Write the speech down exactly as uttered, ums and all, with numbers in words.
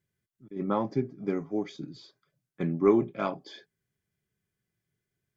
They mounted their horses and rode out.